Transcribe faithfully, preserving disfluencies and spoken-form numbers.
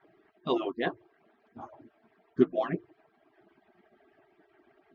Hello again. Uh, good morning.